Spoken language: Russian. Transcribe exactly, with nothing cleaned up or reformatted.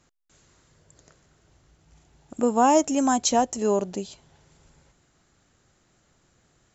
бывает ли моча твердый